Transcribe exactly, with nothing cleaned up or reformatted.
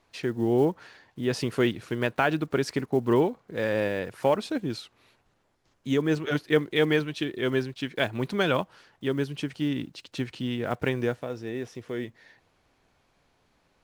chegou e assim, foi, foi metade do preço que ele cobrou, é, fora o serviço. E eu mesmo, eu, eu, eu mesmo tive, eu mesmo tive, é, muito melhor, e eu mesmo tive que, tive que aprender a fazer, e assim, foi,